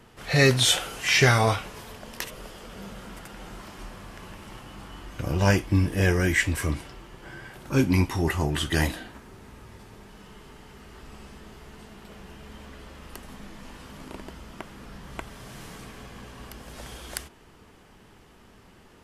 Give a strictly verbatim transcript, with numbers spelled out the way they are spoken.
Heads, shower. Got light and aeration from opening portholes again.